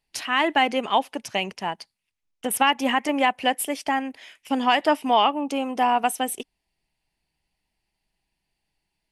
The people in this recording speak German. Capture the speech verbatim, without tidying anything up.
total bei dem aufgedrängt hat. Das war, die hat ihm ja plötzlich dann von heute auf morgen dem da, was weiß ich,